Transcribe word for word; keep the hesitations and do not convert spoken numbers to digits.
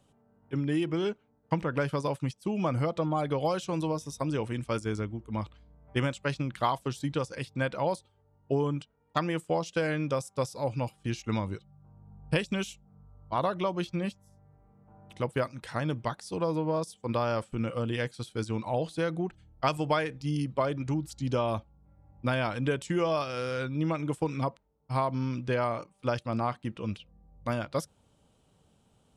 im Nebel. Kommt da gleich was auf mich zu, man hört dann mal Geräusche und sowas. Das haben sie auf jeden Fall sehr, sehr gut gemacht. Dementsprechend grafisch sieht das echt nett aus und kann mir vorstellen, dass das auch noch viel schlimmer wird. Technisch war da, glaube ich, nichts. Ich glaube, wir hatten keine Bugs oder sowas. Von daher für eine Early Access Version auch sehr gut. Aber wobei die beiden Dudes, die da, naja, in der Tür äh, niemanden gefunden hab, haben, der vielleicht mal nachgibt und, naja, das